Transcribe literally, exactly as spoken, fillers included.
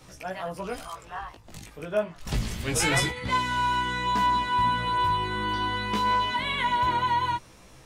Nice, I'm a soldier. Put it down. Winston.